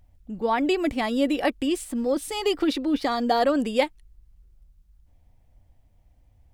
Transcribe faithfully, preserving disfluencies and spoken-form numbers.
गुआंढी मठेआइयें दी हट्टी समोसें दी खुशबू शानदार होंदी ऐ।